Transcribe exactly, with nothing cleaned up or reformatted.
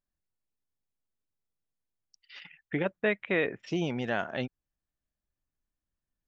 Fíjate que sí, mira,